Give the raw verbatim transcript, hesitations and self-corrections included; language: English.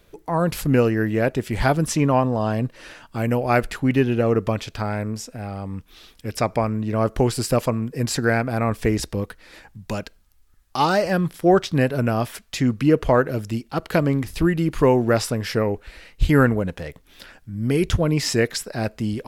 aren't familiar yet, if you haven't seen online, I know I've tweeted it out a bunch of times. Um, it's up on, you know, I've posted stuff on Instagram and on Facebook, but I am fortunate enough to be a part of the upcoming three D Pro Wrestling show here in Winnipeg. May twenty-sixth at the